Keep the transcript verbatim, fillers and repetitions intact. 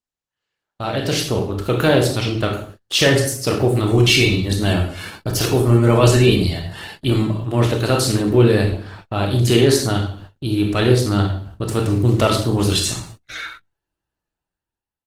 А это что? Вот какая, скажем так, часть церковного учения, не знаю, церковного мировоззрения им может оказаться наиболее а, интересна и полезна вот в этом бунтарском возрасте?